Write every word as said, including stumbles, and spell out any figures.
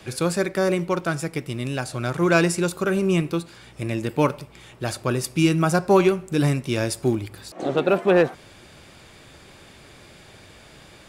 Esto acerca de la importancia que tienen las zonas rurales y los corregimientos en el deporte, las cuales piden más apoyo de las entidades públicas. Nosotros pues